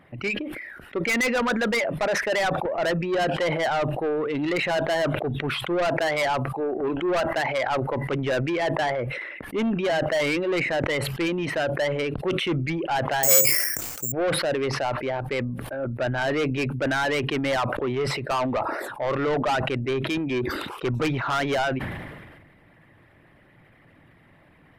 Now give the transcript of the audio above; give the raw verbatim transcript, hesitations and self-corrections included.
ठीक है। तो कहने का मतलब है, परस करें आपको अरबी आता है, आपको इंग्लिश आता है, आपको पुश्तो आता है, आपको उर्दू आता है, आपको पंजाबी आता है, हिंदी आता है, इंग्लिश आता है, स्पेनिश आता है, कुछ भी आता है, वो सर्विस आप यहाँ पे बना रहे गिग बना रहे कि मैं आपको ये सिखाऊंगा और लोग आके देखेंगे कि भाई हाँ यार